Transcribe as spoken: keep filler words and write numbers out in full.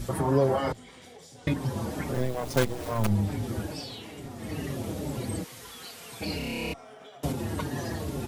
For a little while. It ain't gonna take long.